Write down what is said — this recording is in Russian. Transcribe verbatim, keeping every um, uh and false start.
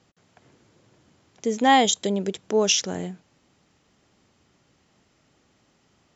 ты знаешь что нибудь пошлое